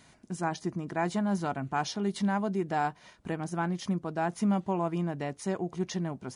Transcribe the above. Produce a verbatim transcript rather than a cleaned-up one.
Zaštitnik građana Zoran Pašalić navodi da, prema zvaničnim podacima, polovina dece uključene u